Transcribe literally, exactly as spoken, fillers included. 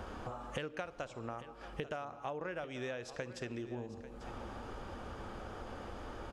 elkartasuna eta aurrera bidea eskaintzen digun.